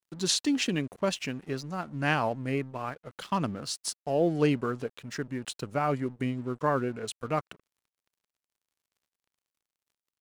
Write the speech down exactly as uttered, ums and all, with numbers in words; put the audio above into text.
The distinction in question is not now made by economists, all labor that contributes to value being regarded as productive.